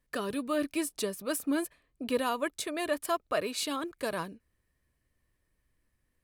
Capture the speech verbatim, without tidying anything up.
کارٕبار کس جذبس منٛز گراوٹ چھ مےٚ رژھاہ پریشان کران۔